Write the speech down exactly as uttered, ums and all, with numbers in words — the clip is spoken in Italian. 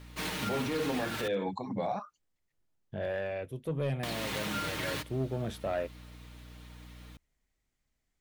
Buongiorno Matteo, come va? Eh, tutto bene, Daniele, tu come stai?